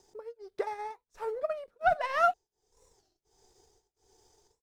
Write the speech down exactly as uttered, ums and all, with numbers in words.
ไม่มีแกฉันก็ไม่มีเพื่อนแล้ว